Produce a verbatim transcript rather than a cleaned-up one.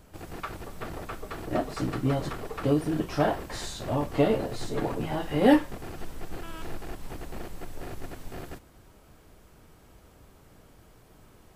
Yep, seem to be able to go through the tracks. Okay, let's see what we have here.